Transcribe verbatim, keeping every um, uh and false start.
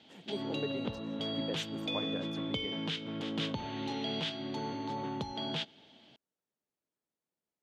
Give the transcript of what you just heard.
nicht unbedingt die besten Freunde zu Beginn.